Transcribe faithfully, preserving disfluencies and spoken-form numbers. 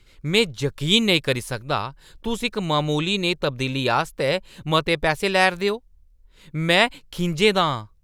में जकीन नेईं करी सकदा तुस इक ममूली नेही तब्दीली आस्तै मते पैसे लै 'रदे ओ। में खिंझे दा आं।